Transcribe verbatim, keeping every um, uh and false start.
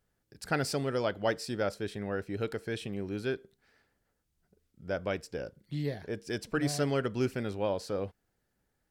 It's kind of similar to like white sea bass fishing, where if you hook a fish and you lose it, that bite's dead. Yeah. It's it's pretty right. similar to bluefin as well. So